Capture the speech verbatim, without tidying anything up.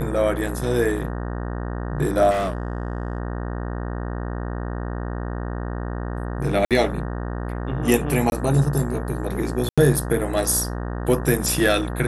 en la varianza de, de la, de la variable. Y entre más varianza tenga, pues más riesgoso es, pero más potencial